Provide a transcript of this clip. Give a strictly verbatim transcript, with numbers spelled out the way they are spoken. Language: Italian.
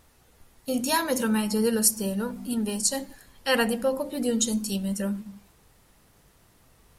Il diametro medio dello stelo, invece, era di poco più di un centimetro.